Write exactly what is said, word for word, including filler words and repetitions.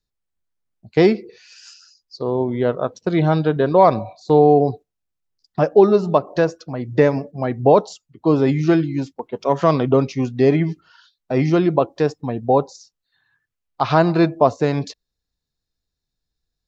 Okay, so we are at three hundred one. So I always backtest my dem my bots because I usually use Pocket Option. I don't use Deriv. I usually backtest my bots one hundred percent